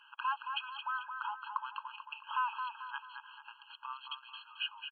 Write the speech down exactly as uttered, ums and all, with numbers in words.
Consequently, consequently, high effectiveness as opposed to a social